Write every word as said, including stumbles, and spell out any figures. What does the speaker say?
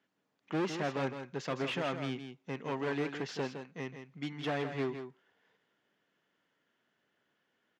Grace Haven, the Salvation Army, and Aurelia Crescent, and Binjai Hill.